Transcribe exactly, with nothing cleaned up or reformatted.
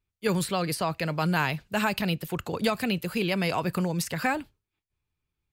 gör hon slag i saken och bara nej, det här kan inte fortgå. Jag kan inte skilja mig av ekonomiska skäl.